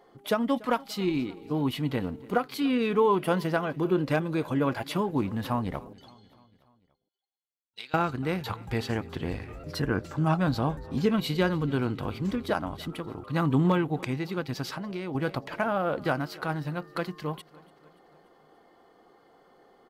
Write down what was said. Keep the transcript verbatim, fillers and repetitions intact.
짱도 뿌락지로 의심이 되는, 뿌락지로 전 세상을, 모든 대한민국의 권력을 다 채우고 있는 상황이라고. 내가 근데 적폐 세력들의 일체를 폭로하면서 이재명 지지하는 분들은 더 힘들지 않아. 심적으로 그냥 눈 멀고 개돼지가 돼서 사는 게 오히려 더 편하지 않았을까 하는 생각까지 들어.